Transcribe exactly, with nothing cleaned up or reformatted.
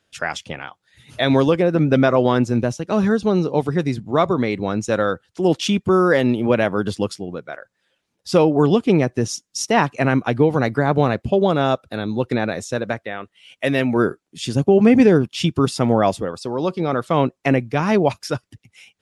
trash can aisle. And we're looking at the, the metal ones, and that's like, oh, here's ones over here, these Rubbermaid ones that are a little cheaper and whatever, just looks a little bit better. So we're looking at this stack, and I'm, I go over and I grab one, I pull one up, and I'm looking at it, I set it back down, and then we're, she's like, well, maybe they're cheaper somewhere else, whatever. So we're looking on her phone, and a guy walks up